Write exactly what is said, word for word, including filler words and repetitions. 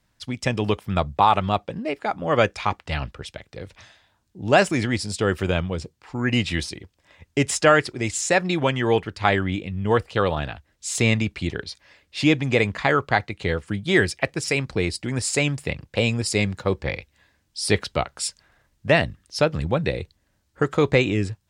So we tend to look from the bottom up, and they've got more of a top-down perspective. Leslie's recent story for them was pretty juicy. It starts with a seventy-one-year-old retiree in North Carolina, Sandy Peters. She had been getting chiropractic care for years at the same place, doing the same thing, paying the same copay, six bucks. Then, suddenly, one day, her copay is